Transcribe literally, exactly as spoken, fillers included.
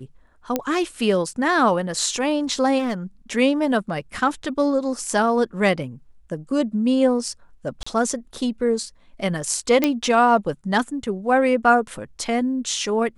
how I feels now in a strange land, dreaming of my comfortable little cell at Reading, the good meals, the pleasant keepers, and a steady job with nothing to worry about for ten short